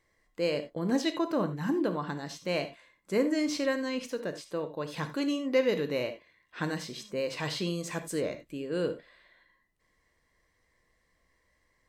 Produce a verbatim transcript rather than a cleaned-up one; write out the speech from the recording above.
で、同じことを何度も話して、全然知らない人たちとこうひゃくにんレベルで話して写真撮影っていう、